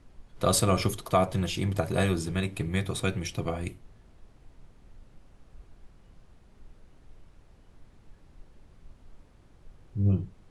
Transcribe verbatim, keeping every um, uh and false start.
انت اصلا لو شفت قطاعات الناشئين بتاعت الاهلي والزمالك كميه وسايط مش طبيعيه. مم.